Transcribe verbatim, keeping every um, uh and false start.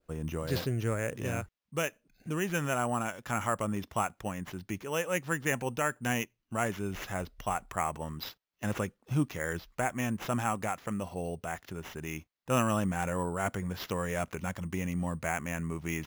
enjoy just it. Just enjoy it, yeah. yeah. But the reason that I want to kind of harp on these plot points is because, like, like, for example, Dark Knight Rises has plot problems. And it's like, who cares? Batman somehow got from the hole back to the city. Doesn't really matter. We're wrapping the story up. There's not going to be any more Batman movies.